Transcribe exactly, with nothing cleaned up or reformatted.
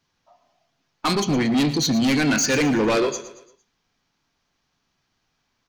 Ambos movimientos se niegan a ser englobados